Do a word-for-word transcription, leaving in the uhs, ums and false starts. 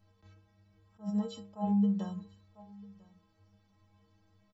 А значит, полюбит, да.